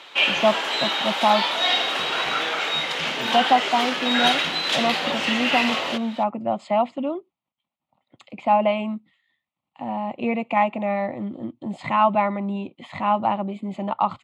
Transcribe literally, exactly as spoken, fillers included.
Dus dat, dat, dat zou ik dat zou ik fijn vinden. En als ik het nu zou moeten doen, zou ik het wel hetzelfde doen. Ik zou alleen uh, eerder kijken naar een, een, een schaalbaar manier, schaalbare business en daarachter